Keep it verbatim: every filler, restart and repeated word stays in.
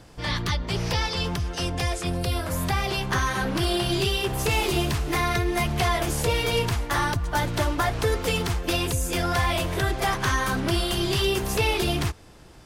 Отдыхали и даже не устали, а мы летели на, на карусели, а потом батуты, весело и круто, а мы летели.